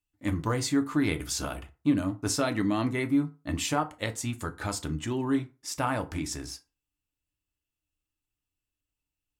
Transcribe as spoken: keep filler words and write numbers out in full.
Embrace your creative side. You know, the side your mom gave you, and shop Etsy for custom jewelry, style pieces,